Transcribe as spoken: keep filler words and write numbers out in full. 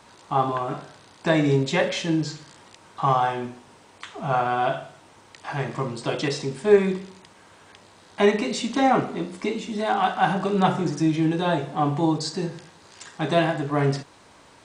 I'm on daily injections, I'm uh, having problems digesting food, and it gets you down. It gets you down. I, I have got nothing to do during the day. I'm bored stiff. I don't have the brain to